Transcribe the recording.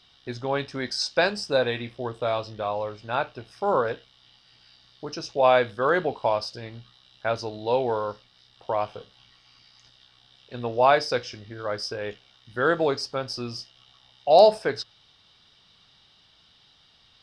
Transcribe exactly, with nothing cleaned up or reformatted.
is going to expense that eighty-four thousand dollars, not defer it, which is why variable costing has a lower profit. In the Y section here, I say variable expenses, all fixed